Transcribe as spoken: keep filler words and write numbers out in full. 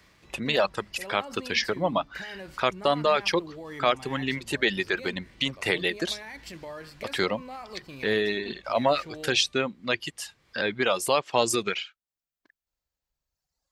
limitimi ya tabii ki kartta taşıyorum ama karttan daha çok kartımın limiti bellidir benim. bin T L'dir atıyorum. Ee, ama taşıdığım nakit e, biraz daha fazladır.